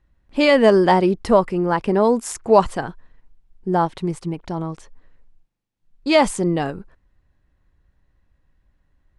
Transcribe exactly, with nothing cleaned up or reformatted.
"Hear the laddie talking like an old squatter," laughed Mister MacDonald. "Yes and no.